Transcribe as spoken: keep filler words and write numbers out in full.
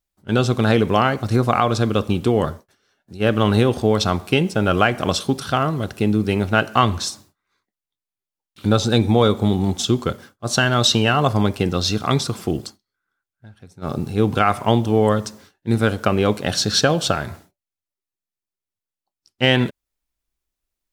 En dat is ook een hele belangrijke, want heel veel ouders hebben dat niet door. Die hebben dan een heel gehoorzaam kind en daar lijkt alles goed te gaan, maar het kind doet dingen vanuit angst. En dat is denk ik mooi ook om te onderzoeken. Wat zijn nou signalen van mijn kind als hij zich angstig voelt? Hij geeft dan een heel braaf antwoord. In hoeverre kan hij ook echt zichzelf zijn? En